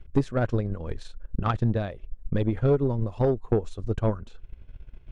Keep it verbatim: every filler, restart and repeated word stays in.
This rattling noise, night and day, may be heard along the whole course of the torrent.